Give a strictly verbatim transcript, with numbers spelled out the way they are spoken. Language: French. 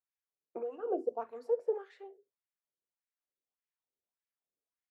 Mais non, mais c'est pas comme ça que ça marchait.